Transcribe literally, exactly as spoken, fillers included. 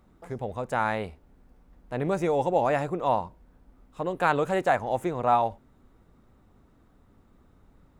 คือผมเข้าใจแต่ในเมื่อ ซี อี โอ เขาบอกว่าอยากให้คุณออกเขาต้องการลดค่าใช้จ่ายของออฟฟิศของเรา